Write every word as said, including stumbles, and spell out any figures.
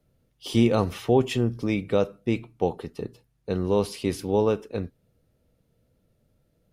He unfortunately got pickpocketed and lost his wallet and